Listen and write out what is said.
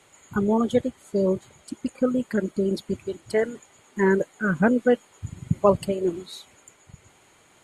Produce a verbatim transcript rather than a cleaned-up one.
A monogenetic field typically contains between ten and a hundred volcanoes.